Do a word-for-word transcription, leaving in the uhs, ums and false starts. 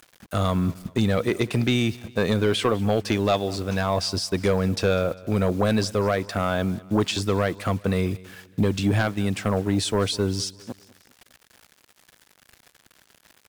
Um, you know, it, it can be, you know, there are sort of multi-levels of analysis that go into, you know, when is the right time, which is the right company, you know, do you have the internal resources?